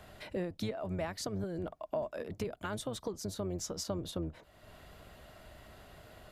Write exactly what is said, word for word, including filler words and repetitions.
øh, giver opmærksomheden og øh, det grænseoverskridelsen som, som, som